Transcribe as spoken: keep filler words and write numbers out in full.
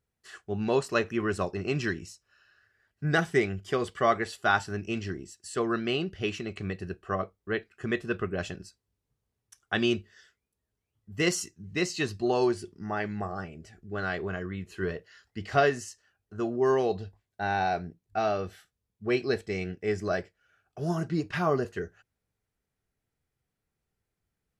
will most likely result in injuries. Nothing kills progress faster than injuries, so remain patient and commit to the pro commit to the progressions. I mean, this this just blows my mind when I when I read through it, because the world um, of weightlifting is like, I want to be a powerlifter.